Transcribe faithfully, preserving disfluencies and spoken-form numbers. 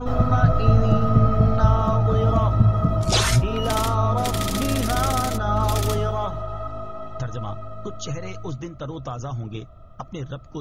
तर्जमा, कुछ चेहरे उस दिन तरोताज़ा होंगे, अपने रब को